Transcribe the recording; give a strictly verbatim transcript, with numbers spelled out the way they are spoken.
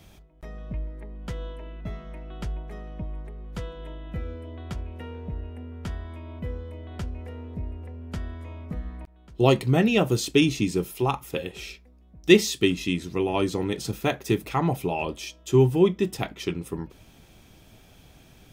Like many other species of flatfish, this species relies on its effective camouflage to avoid detection from